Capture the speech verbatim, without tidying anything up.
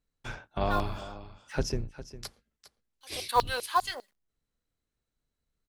아, 사진, 사진. 사실 저는 사진